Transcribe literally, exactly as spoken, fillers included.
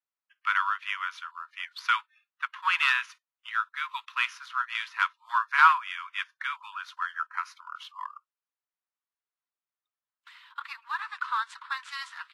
but a review is a review. So the point is, your Google Places reviews have more value if Google is where your customers are. Okay, what are the consequences of